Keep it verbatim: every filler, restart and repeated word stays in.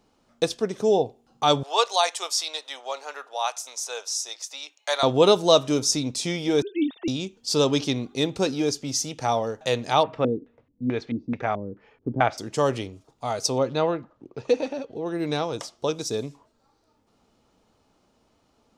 It's pretty cool. I would like to have seen it do one hundred watts instead of sixty. And I would have loved to have seen two U S B C so that we can input U S B C power and output U S B C power for pass-through charging. All right, so right now we're, what we're gonna do now is plug this in.